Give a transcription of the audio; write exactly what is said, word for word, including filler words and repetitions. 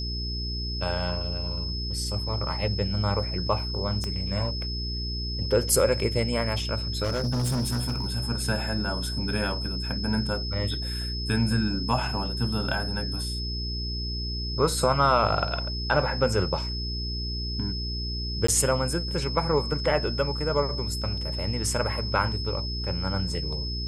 آه في السفر أحب إن أنا أروح البحر وأنزل هناك. أنت قلت سؤالك إيه تاني يعني عشان أفهم انت سؤالك؟ مثلا مسافر مسافر ساحل او اسكندريه او كده، تحب ان انت ت- ماشي. تنزل البحر ولا تفضل قاعد هناك بس؟ بص هو أنا أنا بحب أنزل البحر. مم. بس لو ما نزلتش البحر وفضلت قاعد قدامه كده برضه مستمتع، فاهمني؟ بس أنا بحب عندي فضول أكتر إن أنا أنزل